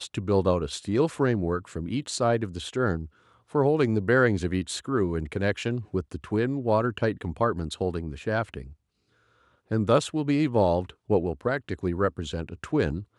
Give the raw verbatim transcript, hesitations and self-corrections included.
to build out a steel framework from each side of the stern for holding the bearings of each screw in connection with the twin watertight compartments holding the shafting. And thus will be evolved what will practically represent a twin,